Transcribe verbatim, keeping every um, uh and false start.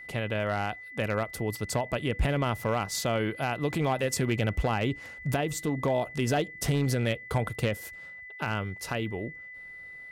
Canada uh, that are up towards the top. But yeah, Panama for us. So uh, looking like that's who we're going to play. They've still got, there's eight teams in that CONCACAF um, table.